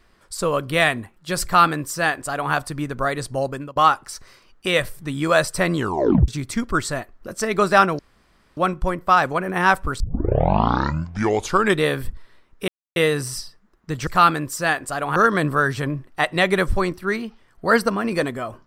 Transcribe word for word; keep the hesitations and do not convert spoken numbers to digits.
So again, just common sense. I don't have to be the brightest bulb in the box. If the U S ten-year gives you two percent, let's say it goes down to one point five, one point five percent. The alternative is the common sense. I don't have the German version at negative zero point three. Where's the money going to go?